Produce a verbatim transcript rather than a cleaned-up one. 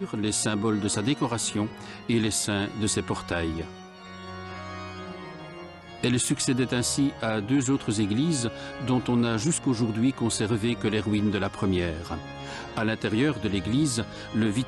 les symboles de sa décoration et les saints de ses portails. Elle succédait ainsi à deux autres églises dont on n'a jusqu'aujourd'hui conservé que les ruines de la première. À l'intérieur de l'église, le